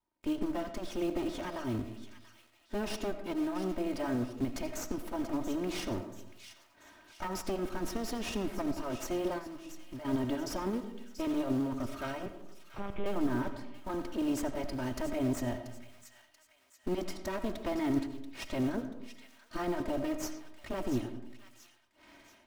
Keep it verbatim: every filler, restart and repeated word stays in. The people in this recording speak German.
Gegenwärtig lebe ich allein. Hörstück in neun Bildern mit Texten von Henri Michaud. Aus dem Französischen von Paul Celan, Werner Dörson, Eleonore Frey, Kurt Leonard und Elisabeth Walter-Bense. Mit David Bennent, Stimme, Heiner Goebbels, Klavier.